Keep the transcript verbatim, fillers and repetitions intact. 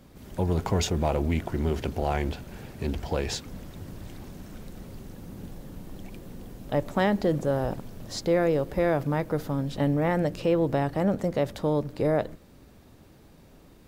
Over the course of about a week, we moved a blind into place. I planted the stereo pair of microphones and ran the cable back. I don't think I've told Garrett.